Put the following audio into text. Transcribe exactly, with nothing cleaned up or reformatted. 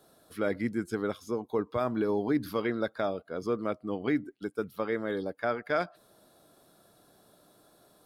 להגיד את זה ולחזור כל פעם, להוריד דברים לקרקע. אז עוד מעט נוריד את הדברים האלה לקרקע.